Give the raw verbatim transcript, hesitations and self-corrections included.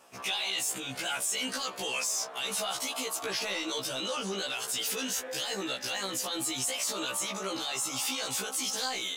Geilsten Platz in Cottbus. Einfach Tickets bestellen unter null achtzig fünf, drei dreiundzwanzig, sechshundertsiebenunddreißig, vierundvierzig drei.